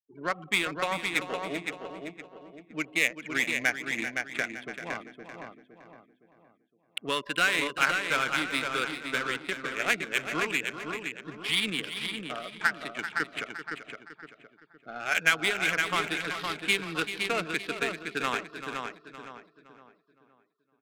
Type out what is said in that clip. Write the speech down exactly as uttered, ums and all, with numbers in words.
Rugby and basketball would get really massively jacked to one. Well, today, well, today I view these verses very differently. I think they're brilliant, brilliant, genius uh, passage of scripture. Uh, now, we only have time to skim the surface of this tonight. tonight, tonight.